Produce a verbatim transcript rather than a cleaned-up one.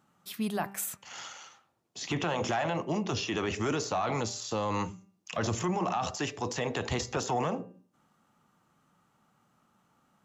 wie Lachs? Es gibt einen kleinen Unterschied, aber ich würde sagen, dass ähm, also fünfundachtzig Prozent der Testpersonen